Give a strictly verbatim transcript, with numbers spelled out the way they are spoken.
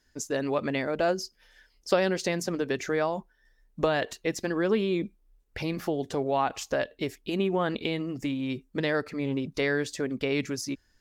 than what Monero does. So I understand some of the vitriol, but it's been really painful to watch that if anyone in the Monero community dares to engage with Z